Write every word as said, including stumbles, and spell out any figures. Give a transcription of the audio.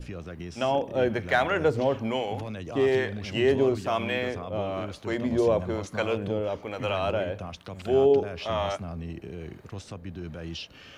Now uh, the camera does not know कि ये जो सामने uh, कोई भी जो आपके कलर जो आपको नजर आ रहा है वो